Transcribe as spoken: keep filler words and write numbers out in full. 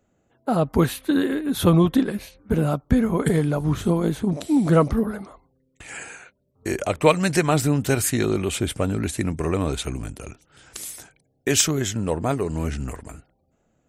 Ah, pues eh, son útiles, ¿verdad? Pero el abuso es un, un gran problema. Eh, actualmente más de un tercio de los españoles tienen un problema de salud mental. ¿Eso es normal o no es normal?